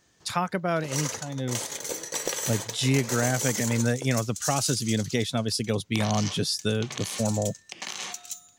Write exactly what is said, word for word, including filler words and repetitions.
talk about any kind of like geographic? I mean, the you know the process of unification obviously goes beyond just the the formal